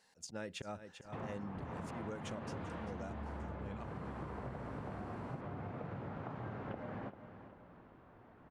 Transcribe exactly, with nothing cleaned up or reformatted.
It's nature, it's nature. And a few workshops and all that. Yeah.